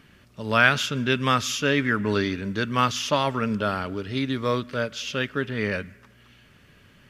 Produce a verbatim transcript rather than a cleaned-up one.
Alas, and did my Savior bleed, and did my Sovereign die, would he devote that sacred head